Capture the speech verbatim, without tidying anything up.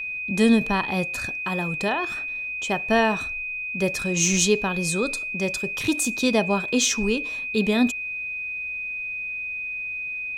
de ne pas être à la hauteur, tu as peur d'être jugé par les autres, d'être critiqué, d'avoir échoué, eh bien